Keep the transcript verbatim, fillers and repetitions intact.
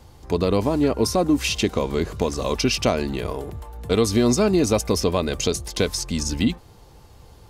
podarowania osadów ściekowych poza oczyszczalnią. Rozwiązanie zastosowane przez Tczewski Z W I K